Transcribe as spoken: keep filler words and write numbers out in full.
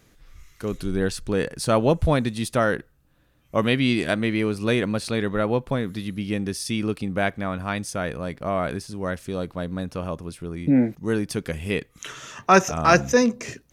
go through their split. So at what point did you start, or maybe maybe it was late, much later, but at what point did you begin to see, looking back now in hindsight, like, all right, this is where I feel like my mental health was really, hmm. really took a hit? I th- um, I think